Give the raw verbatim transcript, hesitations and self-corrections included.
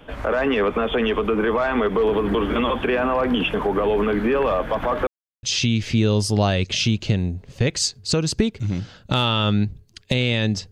Ранее в отношении подозреваемой было возбуждено три аналогичных уголовных дела по факту. She feels like she can fix, so to speak. Mm-hmm. Um, and